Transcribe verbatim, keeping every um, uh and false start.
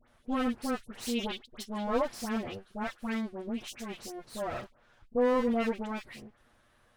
The Emperor proceeded to the lowest landings without finding the weak streaks in the soil, burrowed in every direction.